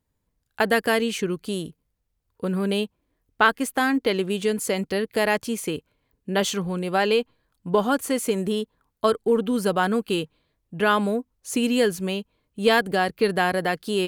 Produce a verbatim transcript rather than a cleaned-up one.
اداکاری شروع کی انہوں نے پاکستان ٹیلی ویژن سینٹر کراچی سے نشر ہونے والے بہت سے سندھی اور اردو زبانوں کے ڈراموں سیریلز میں یادگار کردار ادا کیے۔